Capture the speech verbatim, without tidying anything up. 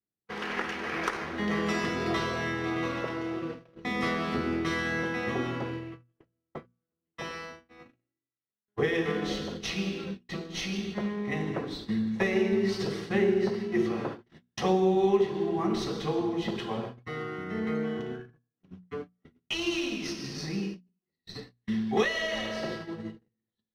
We're cheek to cheek and face to face. If I told you once, I told you twice. East is east, west is west.